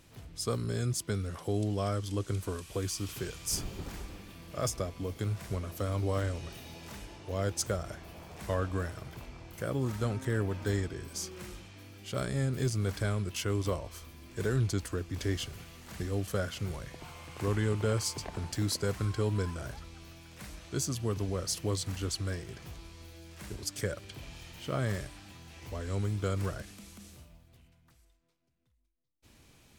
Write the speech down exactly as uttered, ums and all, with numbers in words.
Some men spend their whole lives looking for a place that fits. I stopped looking when I found Wyoming. Wide sky, hard ground, cattle that don't care what day it is. Cheyenne isn't a town that shows off. It earns its reputation, the old-fashioned way. Rodeo dust and two-step until midnight. This is where the West wasn't just made. It was kept. Cheyenne, Wyoming done right.